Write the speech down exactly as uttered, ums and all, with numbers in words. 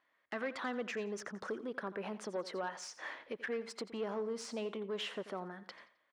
Every time a dream is completely comprehensible to us, it proves to be a hallucinated wish fulfillment.